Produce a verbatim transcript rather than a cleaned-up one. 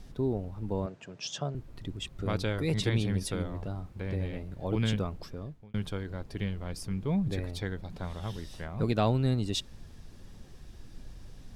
도 한번 좀 추천드리고 싶은 맞아요. 꽤 굉장히 재미있는 재밌어요. 책입니다. 네네. 네, 어렵지도 오늘, 않고요. 오늘 저희가 드릴 말씀도 이제 네. 그 책을 바탕으로 하고 있고요. 여기 나오는 이제